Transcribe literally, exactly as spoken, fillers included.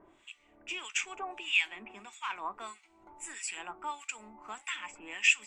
只有初中毕业文凭的华罗庚自学了高中和大学数